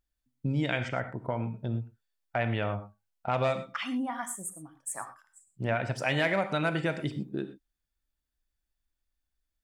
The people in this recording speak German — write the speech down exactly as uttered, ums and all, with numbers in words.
nie einen Schlag bekommen in einem Jahr. Aber ein Jahr hast du es gemacht, das ist ja auch krass. Ja, ich habe es ein Jahr gemacht, dann habe ich gedacht, ich...